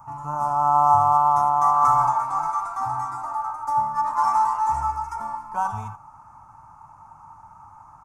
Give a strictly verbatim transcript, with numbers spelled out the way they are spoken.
Kali